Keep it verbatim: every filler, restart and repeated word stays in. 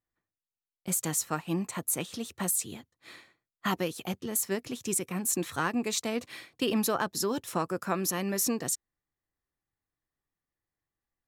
Ist das vorhin tatsächlich passiert? Habe ich Atlas wirklich diese ganzen Fragen gestellt, die ihm so absurd vorgekommen sein müssen, dass